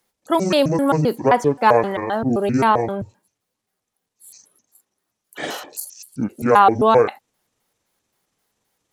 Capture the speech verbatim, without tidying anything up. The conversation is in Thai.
พรุ่งนี้เป็นวันหยุดราชการนะหรือยังหยุดยาวด้วย